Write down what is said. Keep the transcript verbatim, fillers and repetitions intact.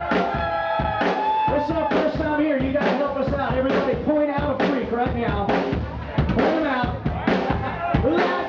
This is our first time here. You gotta help us out. Everybody point out a freak right now. Point them out.